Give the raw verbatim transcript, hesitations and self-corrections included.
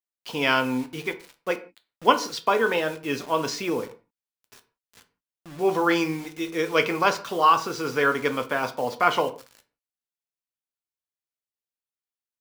can, he can, like, once Spider-Man is on the ceiling, Wolverine, it, it, like, unless Colossus is there to give him a fastball special,